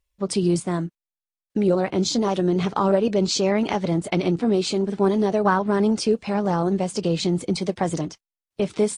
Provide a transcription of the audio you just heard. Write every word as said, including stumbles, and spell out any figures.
to use them. Mueller and Schneiderman have already been sharing evidence and information with one another while running two parallel investigations into the president. If this